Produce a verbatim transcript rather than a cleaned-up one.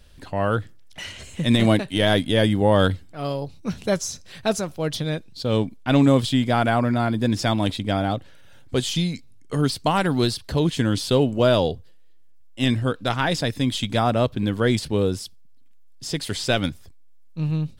car? And they went, yeah, yeah, you are. Oh, that's that's unfortunate. So I don't know if she got out or not. It didn't sound like she got out. But she, her spotter was coaching her so well. And her the highest I think she got up in the race was sixth or seventh. Mm-hmm.